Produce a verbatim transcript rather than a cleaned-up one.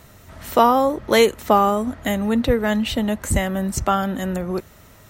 Fall, late fall, and winter run Chinook salmon spawn in the woods.